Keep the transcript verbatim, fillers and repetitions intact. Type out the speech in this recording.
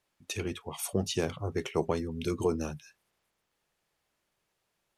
territoire frontière avec le royaume de Grenade.